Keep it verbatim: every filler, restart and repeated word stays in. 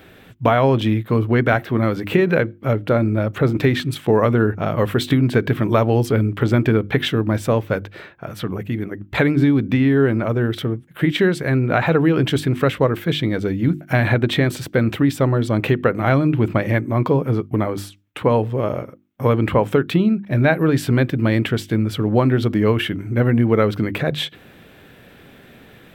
Biology goes way back to when I was a kid. I've, I've done uh, presentations for other uh, or for students at different levels and presented a picture of myself at uh, sort of like even like petting zoo with deer and other sort of creatures. And I had a real interest in freshwater fishing as a youth. I had the chance to spend three summers on Cape Breton Island with my aunt and uncle as, when I was twelve, uh, eleven, twelve, thirteen. And that really cemented my interest in the sort of wonders of the ocean. Never knew what I was going to catch.